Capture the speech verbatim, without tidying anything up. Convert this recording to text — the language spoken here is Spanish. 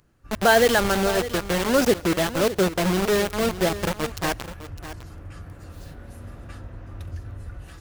va de la mano de que debemos de cuidarlo, pero también debemos de aprovecharlo.